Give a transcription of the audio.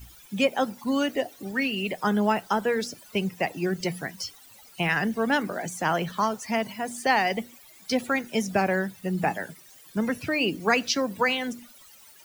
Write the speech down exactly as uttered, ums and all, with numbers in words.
Get a good read on why others think that you're different. And remember, as Sally Hogshead has said, different is better than better. Number three, write your brand's